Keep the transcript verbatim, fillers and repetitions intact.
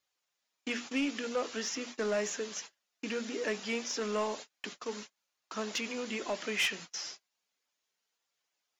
If we do not receive the license, it will be against the law to com- continue the operations.